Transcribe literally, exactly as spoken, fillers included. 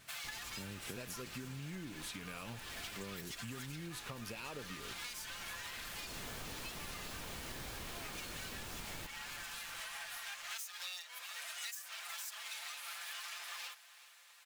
That's like your muse, you know? Right. Your muse comes out of you.